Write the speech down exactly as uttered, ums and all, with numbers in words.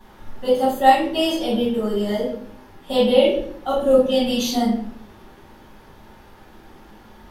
with a front page editorial headed "A Proclamation".